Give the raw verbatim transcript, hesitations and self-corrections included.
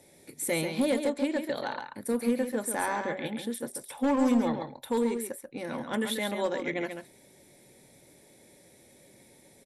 saying, hey, it's okay to feel that. It's okay to feel sad or anxious. That's totally normal, totally, you know, understandable that you're going to